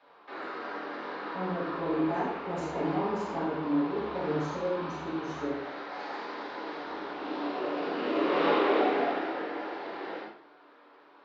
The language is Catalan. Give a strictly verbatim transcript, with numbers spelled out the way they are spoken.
En l'actualitat, l'espanyol està reconegut per la seva constitució.